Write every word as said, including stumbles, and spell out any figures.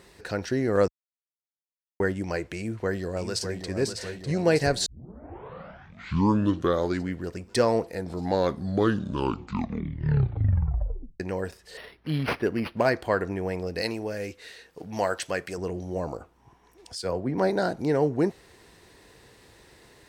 country or where you might be, where you are listening you to are this, listening to you might have... Here in the valley, we really don't, and Vermont might not get the northeast, at least my part of New England anyway, March might be a little warmer. So we might not, you know, win.